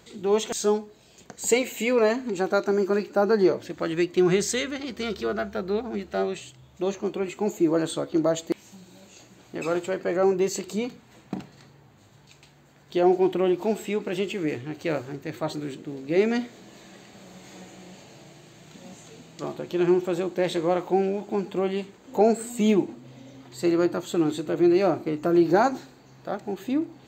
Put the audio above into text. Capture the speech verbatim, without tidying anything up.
Dois que são sem fio, né? Já tá também conectado ali, ó. Você pode ver que tem um receiver e tem aqui o adaptador onde tá os dois controles com fio. Olha só, aqui embaixo tem. E agora a gente vai pegar um desse aqui, que é um controle com fio pra gente ver. Aqui, ó, a interface do, do gamer. Pronto, aqui nós vamos fazer o teste agora com o controle com fio. Se ele vai estar funcionando. Você tá vendo aí, ó, que ele tá ligado, tá? Com fio.